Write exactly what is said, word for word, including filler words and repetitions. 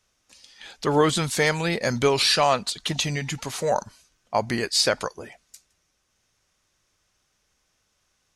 The Rosen family and Bill Shontz continued to perform, albeit separately.